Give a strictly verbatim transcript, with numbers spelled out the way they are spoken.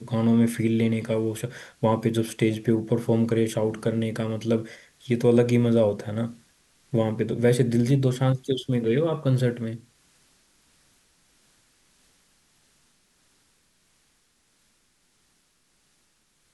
गानों में फील लेने का, वो वहां पे जब स्टेज पे वो परफॉर्म करे शाउट करने का, मतलब ये तो अलग ही मजा होता है ना वहां पे। तो वैसे दिलजीत दोसांझ के उसमें गए हो आप कंसर्ट में?